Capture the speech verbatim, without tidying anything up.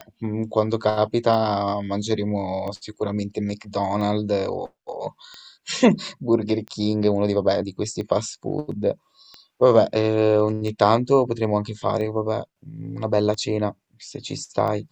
Mm, Quando capita mangeremo sicuramente McDonald's o, o Burger King, uno di, vabbè, di questi fast food. Vabbè, eh, ogni tanto potremo anche fare, vabbè, una bella cena, se ci stai.